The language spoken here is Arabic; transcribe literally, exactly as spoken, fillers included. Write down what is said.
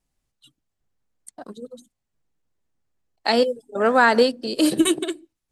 ايوه، برافو عليكي.